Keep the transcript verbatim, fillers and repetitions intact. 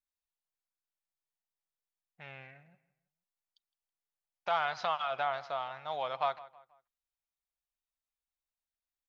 嗯，当然算了，当然算了。那我的话，